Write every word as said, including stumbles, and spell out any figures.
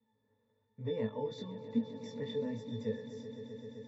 They are also picky specialized eaters.